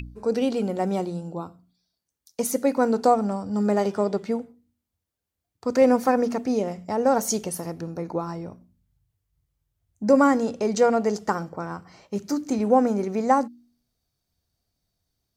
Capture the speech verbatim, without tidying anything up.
coccodrilli nella mia lingua. E se poi quando torno non me la ricordo più? Potrei non farmi capire, e allora sì che sarebbe un bel guaio. Domani è il giorno del Tanquara e tutti gli uomini del villaggio